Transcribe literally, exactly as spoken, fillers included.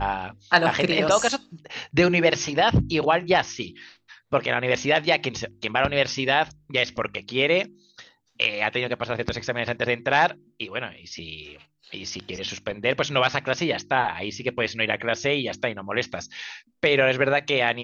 a, a la gente. Críos. En todo caso, de universidad igual ya sí. Porque en la universidad ya quien, se, quien va a la universidad ya es porque quiere, eh, ha tenido que pasar ciertos exámenes antes de entrar y bueno, y si, y si quieres suspender, pues no vas a clase y ya está. Ahí sí que puedes no ir a clase y ya está y no molestas. Pero es verdad que a